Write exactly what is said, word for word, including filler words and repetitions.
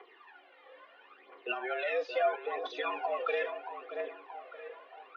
La violencia o tensión concreta